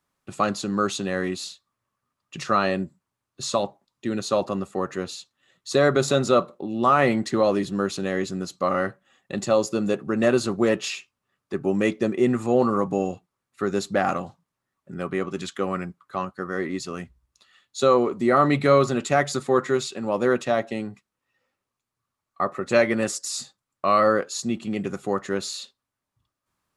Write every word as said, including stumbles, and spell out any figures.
to find some mercenaries to try and assault, do an assault on the fortress. Cerebus ends up lying to all these mercenaries in this bar and tells them that Renetta's a witch that will make them invulnerable for this battle, and they'll be able to just go in and conquer very easily. So the army goes and attacks the fortress, and while they're attacking, our protagonists are sneaking into the fortress